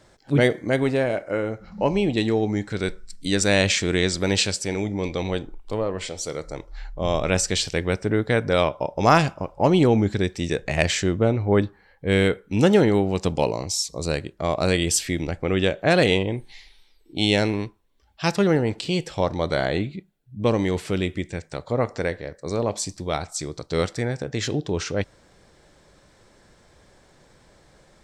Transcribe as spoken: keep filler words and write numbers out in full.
Úgy... Meg, meg ugye, ami ugye jól működött így az első részben, és ezt én úgy mondom, hogy továbbra sem szeretem a reszkesetek betörőket, de a, a, a, a, ami jól működött így az elsőben, hogy ö, nagyon jó volt a balansz az, eg, az egész filmnek, mert ugye elején ilyen, hát hogy mondjam, én kétharmadáig baromi jól fölépítette a karaktereket, az alapszituációt, a történetet, és az utolsó egy